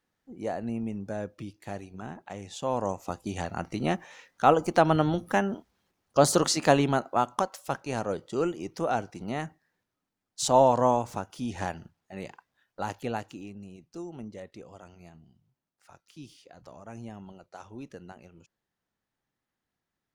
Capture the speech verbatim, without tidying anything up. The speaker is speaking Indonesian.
yakni min babi karima ay soro fakihan. Artinya kalau kita menemukan konstruksi kalimat waqad fakihar rajul itu artinya soro fakihan. Yani laki-laki ini itu menjadi orang yang fakih atau orang yang mengetahui tentang ilmu.